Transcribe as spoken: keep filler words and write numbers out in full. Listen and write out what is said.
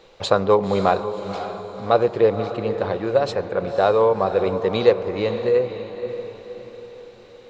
pasando muy mal. Más de tres mil quinientas ayudas, se han tramitado más de veinte mil expedientes.